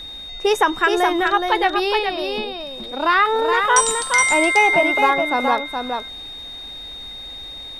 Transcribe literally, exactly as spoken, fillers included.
ที่สำคัญเลยนะครับก็จะมีรังนะครับอันนี้ก็จะเป็นรังสำหรับสำหรับ